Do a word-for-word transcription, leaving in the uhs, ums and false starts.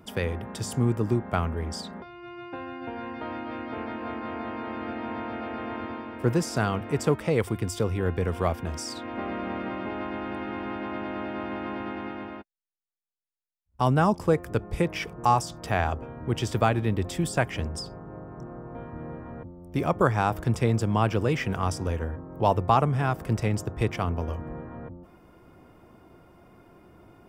fade to smooth the loop boundaries. For this sound, it's okay if we can still hear a bit of roughness. I'll now click the Pitch Osc tab, which is divided into two sections. The upper half contains a modulation oscillator, while the bottom half contains the pitch envelope.